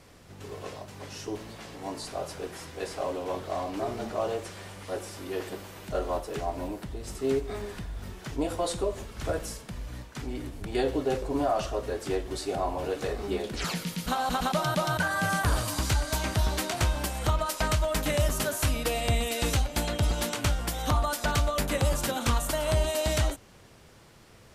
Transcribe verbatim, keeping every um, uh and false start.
Շուտ ոնց ստացվեց այս հոլովակը նկարեց, բայց երգը տրված էր անունը Քրիստի։ Մի խոսքով, բայց երկու դեպքում է աշխատեց երկուսի համար էլ այդ երգը։